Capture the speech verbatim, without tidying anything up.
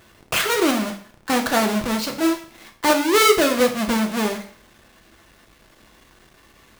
Come in, I cried impatiently. I knew they wouldn't be here.